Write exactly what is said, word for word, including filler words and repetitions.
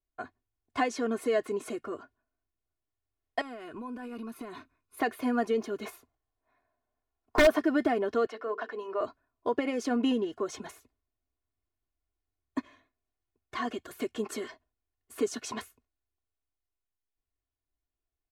対象の制圧に成功。ええ、問題ありません。作戦は順調です。工作部隊の到着を確認後、オペレーション ビー に移行します。ターゲット接近中、接触します。